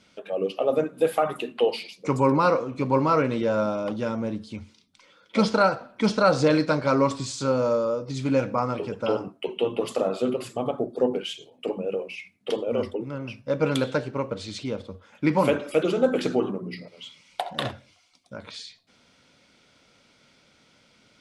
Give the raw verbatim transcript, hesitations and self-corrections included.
καλός, αλλά δεν, δεν φάνηκε τόσο. Και ο Μπολμάρο, και ο Μπολμάρο είναι για, για Αμερική. Και ο, Στρα, και ο Στραζέλ ήταν καλός της, uh, της Βιλερμπάν αρκετά. Τον το, το, το, το Στραζέλ τον θυμάμαι από πρόπερση. Τρομερός. Τρομερός ναι, πολύ. Ναι, ναι. Έπαιρνε λεπτά και πρόπερση, ισχύει αυτό. Λοιπόν, Φέ, φέτος δεν έπαιξε πολύ νομίζω. Ε, εντάξει.